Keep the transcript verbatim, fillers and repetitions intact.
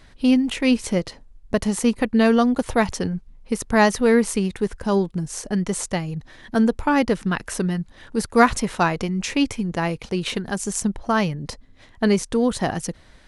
He entreated, but as he could no longer threaten, his prayers were received with coldness and disdain, and the pride of Maximin was gratified in treating Diocletian as a suppliant, and his daughter as a